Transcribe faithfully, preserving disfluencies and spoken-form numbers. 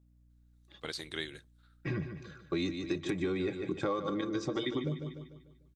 Me parece increíble. Oye, de hecho yo había escuchado también de esa película